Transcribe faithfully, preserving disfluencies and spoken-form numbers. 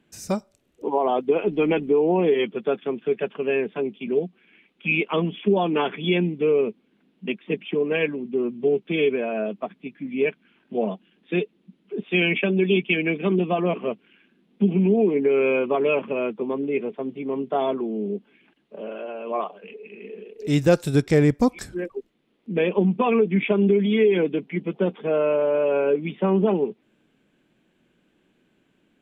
C'est ça? Voilà, deux mètres de haut et peut-être entre quatre-vingt-cinq kilos, qui en soi n'a rien de, d'exceptionnel ou de beauté euh, particulière. Voilà. C'est, c'est un chandelier qui a une grande valeur pour nous, une valeur, euh, comment dire, sentimentale ou... Euh, voilà. Et il date de quelle époque? Ben, on parle du chandelier depuis peut-être euh, huit cents ans.